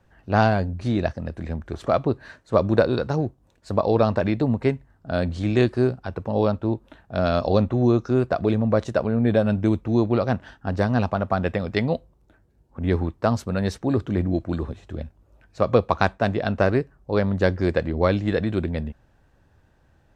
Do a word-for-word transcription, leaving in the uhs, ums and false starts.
Lagilah kena tuliskan betul. Sebab apa? Sebab budak tu tak tahu. Sebab orang tadi tu mungkin uh, gila ke, ataupun orang tu uh, orang tua ke, tak boleh membaca, tak boleh menulis, dan dia tua pula kan. Ha, janganlah pandai-pandai tengok-tengok. Dia hutang sebenarnya sepuluh, tulis dua puluh macam tu kan. Sebab apa? Pakatan di antara orang yang menjaga tadi, wali tadi tu dengan ni.